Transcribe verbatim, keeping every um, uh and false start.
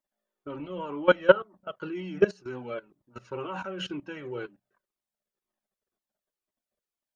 Rnu ɣer waya aql-iyi d asdawan, ḍefreɣ aḥric n taywalt.